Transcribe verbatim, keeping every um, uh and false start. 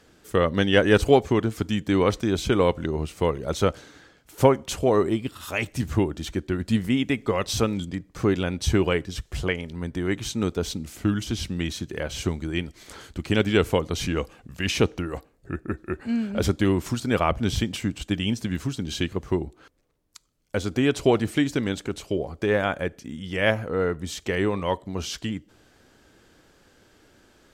før. Men jeg, jeg tror på det, fordi det er jo også det, jeg selv oplever hos folk. Altså, folk tror jo ikke rigtigt på, at de skal dø. De ved det godt sådan lidt på et eller andet teoretisk plan, men det er jo ikke sådan noget, der sådan følelsesmæssigt er sunket ind. Du kender de der folk, der siger, hvis jeg dør. mm. Altså, det er jo fuldstændig rappelende sindssygt. Det er det eneste, vi er fuldstændig sikre på. Altså, det jeg tror, de fleste mennesker tror, det er, at ja, øh, vi skal jo nok måske